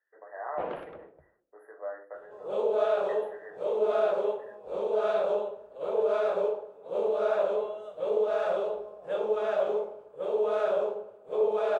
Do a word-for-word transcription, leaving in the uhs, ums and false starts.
sistema real, assim, você vai fazendo...